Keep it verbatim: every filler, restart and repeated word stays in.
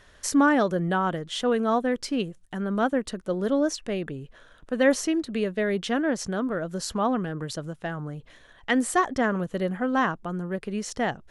smiled and nodded, showing all their teeth, and the mother took the littlest baby, for there seemed to be a very generous number of the smaller members of the family, and sat down with it in her lap on the rickety step.